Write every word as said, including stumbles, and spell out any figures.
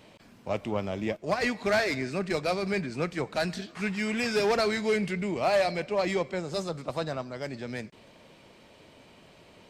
watu wanalia. Why are you crying? It's not your government, it's not your country. Tujiulize, what are we going to do? Haya ametoa hiyo pesa, sasa tutafanya namna gani jameni?